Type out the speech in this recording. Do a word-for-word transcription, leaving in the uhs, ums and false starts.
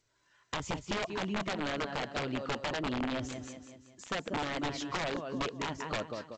Asistió al internado católico para niñas St. Mary's School de Ascot.